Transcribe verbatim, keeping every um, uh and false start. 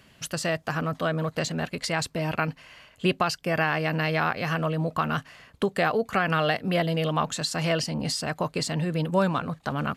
Musta se, että hän on toiminut esimerkiksi S P R:n lipaskerääjänä ja, ja hän oli mukana tukea Ukrainalle mielenilmauksessa Helsingissä ja koki sen hyvin voimannuttavana